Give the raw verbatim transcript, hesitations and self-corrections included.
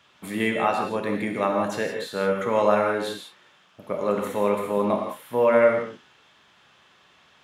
view as I would in Google Analytics. So crawl errors, I've got a load of four oh four, not four error